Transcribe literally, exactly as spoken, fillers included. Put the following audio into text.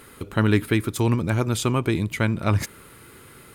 the Premier League FIFA tournament they had in the summer, beating Trent, Alex